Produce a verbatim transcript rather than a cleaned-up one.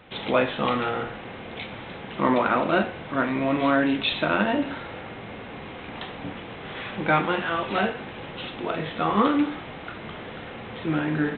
splice on a normal outlet, running one wire at each side. I've got my outlet spliced on to my group